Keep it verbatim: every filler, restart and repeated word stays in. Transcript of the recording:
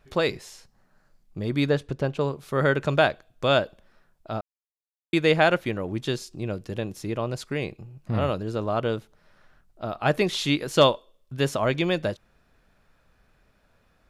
place. Maybe there's potential for her to come back, but uh, maybe they had a funeral. We just, you know, didn't see it on the screen. Hmm. I don't know. There's a lot of, uh, I think she, so this argument that